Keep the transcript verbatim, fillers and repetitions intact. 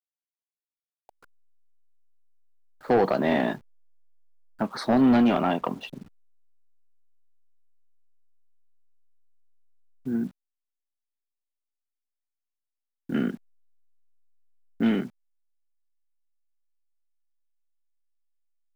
そうだね。なんかそんなにはないかもしれない。うん。うん。うん。